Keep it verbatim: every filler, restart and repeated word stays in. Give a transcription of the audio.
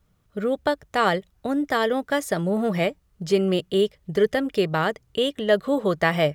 रूपक ताल उन तालों का समूह है जिनमें एक द्रुतम के बाद एक लघु होता है।